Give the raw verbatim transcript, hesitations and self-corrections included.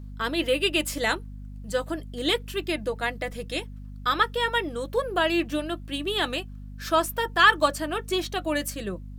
আমি রেগে গেছিলাম যখন ইলেকট্রিকের দোকানটা থেকে আমাকে আমার নতুন বাড়ির জন্য প্রিমিয়ামে সস্তা তার গছানোর চেষ্টা করেছিল।